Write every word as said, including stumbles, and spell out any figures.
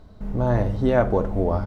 ไม่เหี้ยปวดหัว